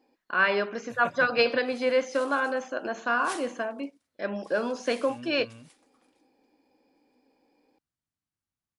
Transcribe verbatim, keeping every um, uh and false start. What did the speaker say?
Aí eu precisava de alguém para me direcionar nessa, nessa área, sabe? É mu- eu não sei como que. Uhum.